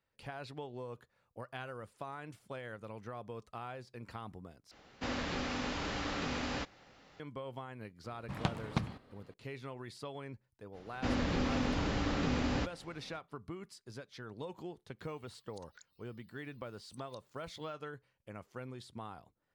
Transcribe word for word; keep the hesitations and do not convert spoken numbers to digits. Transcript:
casual look, or add a refined flair that'll draw both eyes and compliments. Bovine and exotic leathers, and with occasional resoling, they will last a lifetime. The best way to shop for boots is at your local Tecovas store, where you'll be greeted by the smell of fresh leather and a friendly smile.